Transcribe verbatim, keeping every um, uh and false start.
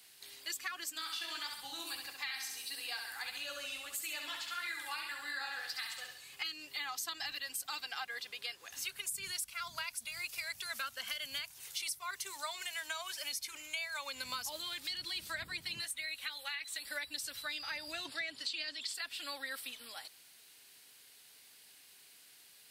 This cow does not show enough volume and capacity to the udder. Ideally, you would see a much higher, wider rear udder attachment and, you know, some evidence of an udder to begin with. As you can see, this cow lacks dairy character about the head and neck. She's far too Roman in her nose and is too narrow in the muzzle. Although, admittedly, for everything this dairy cow lacks in correctness of frame, I will grant that she has exceptional rear feet and legs.